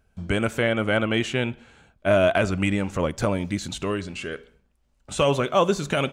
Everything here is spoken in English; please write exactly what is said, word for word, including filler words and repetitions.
been a fan of animation uh, as a medium for like telling decent stories and shit. So I was like, oh, this is kind of